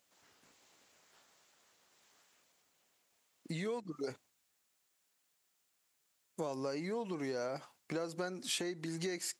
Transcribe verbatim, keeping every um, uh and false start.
İyi olur. Vallahi iyi olur ya. Biraz ben şey bilgi eks-